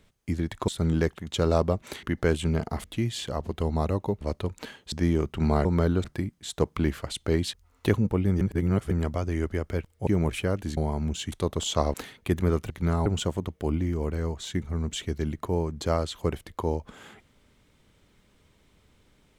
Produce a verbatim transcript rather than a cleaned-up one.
ιδρυτικό στον Electric Jalaba, που παίζουν αυτής από το Μαρόκο, βατό, δύο του Μαρόκο, μέλος στο Plifa Space. Και έχουν πολύ ενδιαφέρον να μια μπάντα η οποία παίρνει η ομορφιά της μουσική το Σάββατο και τη μετατρεπινά σε αυτό το πολύ ωραίο σύγχρονο ψυχεδελικό jazz χορευτικό